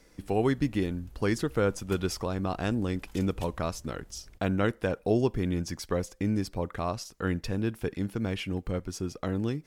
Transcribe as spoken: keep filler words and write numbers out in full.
Before we begin, please refer to the disclaimer and link in the podcast notes. And note that all opinions expressed in this podcast are intended for informational purposes only